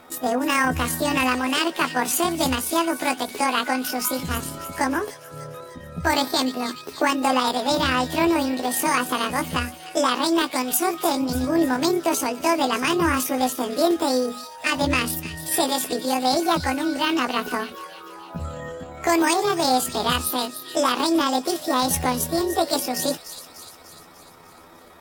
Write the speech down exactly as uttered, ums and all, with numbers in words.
De una ocasión a la monarca por ser demasiado protectora con sus hijas. ¿Cómo? Por ejemplo, cuando la heredera al trono ingresó a Zaragoza, la reina consorte en ningún momento soltó de la mano a su descendiente y, además, se despidió de ella con un gran abrazo. Como era de esperarse, la reina Leticia es consciente que sus hijos